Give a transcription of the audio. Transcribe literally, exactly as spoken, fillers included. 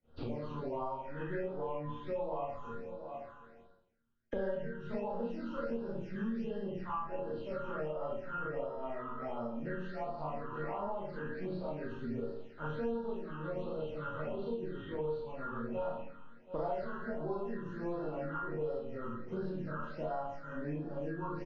Bonjour, everyone, show up. And so this is such a confusing topic, it's such a, a kind of a, a mixed up topic that I want to do something to do. I started putting my notes on this and I thought this will be the shortest one I've ever done. But I just kept working through it and I met with the, the prison tech staff and we, you know, we worked